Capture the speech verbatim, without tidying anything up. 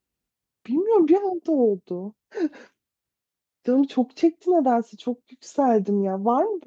Bilmiyorum, bir anda oldu. Canım çok çekti nedense. Çok yükseldim ya. Var mı